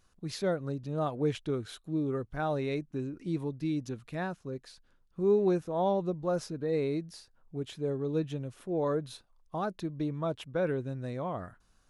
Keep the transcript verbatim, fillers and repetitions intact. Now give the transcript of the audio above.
We certainly do not wish to exclude or palliate the evil deeds of Catholics, who, with all the blessed aids which their religion affords, ought to be much better than they are.